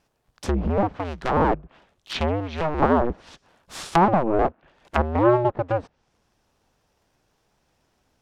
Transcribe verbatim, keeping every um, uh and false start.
to hear from God, change your life, follow it, and now look at this